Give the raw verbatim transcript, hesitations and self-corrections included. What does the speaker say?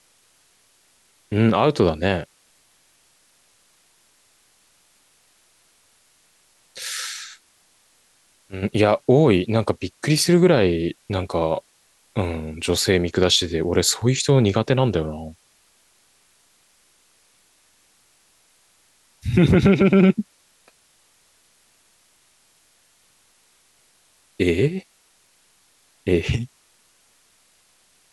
うん、アウトだね。うん、いや、多い。なんかびっくりするぐらい、なんか、うん、女性見下してて、俺そういう人苦手なんだよな。えええ